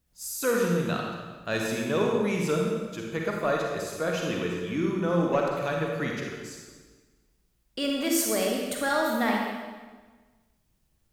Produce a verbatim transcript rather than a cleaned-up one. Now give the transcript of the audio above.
Certainly not. I see no reason to pick a fight, especially with you-know-what kind of creatures. In this way, twelve nights...